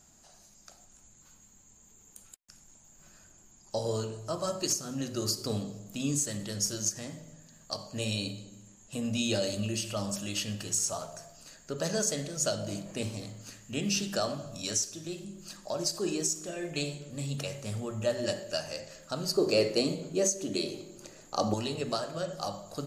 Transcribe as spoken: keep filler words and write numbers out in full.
और अब आपके सामने दोस्तों तीन सेंटेंसेस हैं अपने हिंदी या इंग्लिश ट्रांसलेशन के साथ। तो पहला सेंटेंस आप देखते हैं, डिडंट शी कम यस्टरडे, और इसको यस्टरडे नहीं कहते हैं, वो डल लगता है, हम इसको कहते हैं यस्टरडे। आप बोलेंगे बार बार, आप खुद